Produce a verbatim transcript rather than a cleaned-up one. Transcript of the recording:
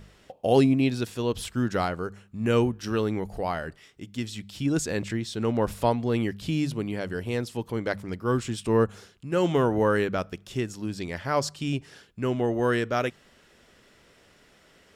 All you need is a Phillips screwdriver, no drilling required. It gives you keyless entry, so no more fumbling your keys when you have your hands full coming back from the grocery store. No more worry about the kids losing a house key. No more worry about it.